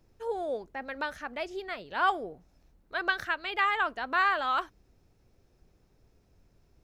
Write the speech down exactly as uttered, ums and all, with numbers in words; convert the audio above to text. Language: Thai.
ถูกแต่มันบังคับได้ที่ไหนเล่ามันบังคับไม่ได้หรอกจะบ้าเหรอ